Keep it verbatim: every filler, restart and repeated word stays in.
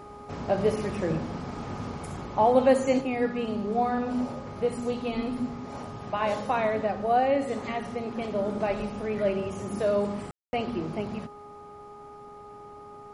of this retreat. All of us in here being warmed this weekend by a fire that was and has been kindled by you three ladies. And so thank you. Thank you.